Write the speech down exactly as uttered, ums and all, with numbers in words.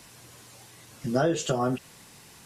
In those times,